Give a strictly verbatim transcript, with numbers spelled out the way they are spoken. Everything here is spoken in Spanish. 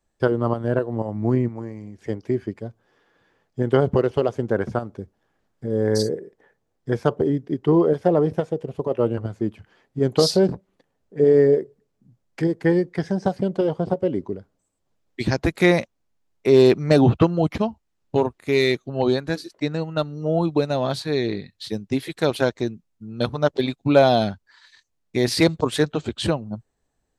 O sea, de una manera como muy, muy científica. Y entonces por eso la hace interesante. Eh, esa, pe- y, y tú, esa la viste hace tres o cuatro años, me has dicho. Y entonces, eh, ¿qué, qué- qué sensación te dejó esa película? Fíjate que eh, me gustó mucho porque, como bien dices, tiene una muy buena base científica, o sea que no es una película que es cien por ciento ficción, ¿no?